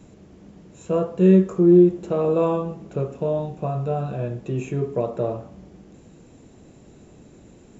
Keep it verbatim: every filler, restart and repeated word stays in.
Satay Kuih Talam Tepong Pandan and Tissue Prata